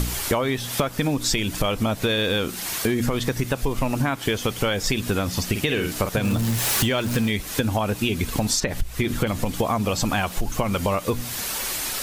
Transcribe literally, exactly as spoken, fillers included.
Jag har ju sagt emot Silt förut, men att eh, ifall vi ska titta på från de här tre så tror jag Silt är den som sticker ut. För att den gör lite nytt, den har ett eget koncept till skillnad från två andra som är fortfarande bara upp